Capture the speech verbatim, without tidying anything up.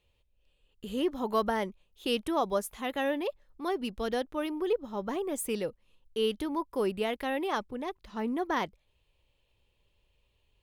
হে ভগৱান, সেইটো অৱস্থাৰ কাৰণে মই বিপদত পৰিম বুলি ভবাই নাছিলো। এইটো মোক কৈ দিয়াৰ কাৰণে আপোনাক ধন্যবাদ।